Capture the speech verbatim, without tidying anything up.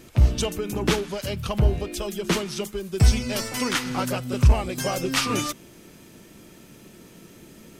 Jump in the Rover and come over. Tell your friends, jump in the G F three. I got the chronic by the tree.